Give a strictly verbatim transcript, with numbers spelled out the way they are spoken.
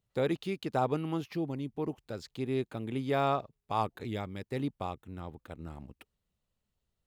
تٲریٖخی کتابن منٛز چھُ منی پورُک تذکرٕ کنگلِیایہ پاک یا میتیلی پاک نٲوِٕ کرنہٕ آمُت۔